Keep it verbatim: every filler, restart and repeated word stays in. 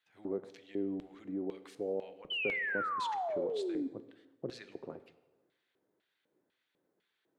Who works for you? Who do you work for? What's the what's the structure? What's the what what does it look like?